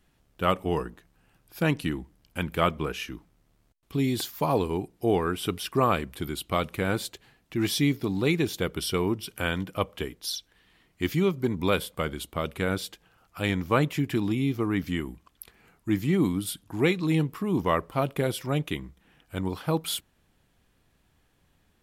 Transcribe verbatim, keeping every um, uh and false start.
dot org. Thank you, and God bless you. Please follow or subscribe to this podcast to receive the latest episodes and updates. If you have been blessed by this podcast, I invite you to leave a review. Reviews greatly improve our podcast ranking and will help